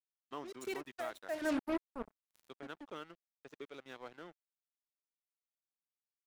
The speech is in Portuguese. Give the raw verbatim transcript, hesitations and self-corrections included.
Mão dura, mão de vaca. Pernambuco. Sou pernambucano. Percebeu pela minha voz, não?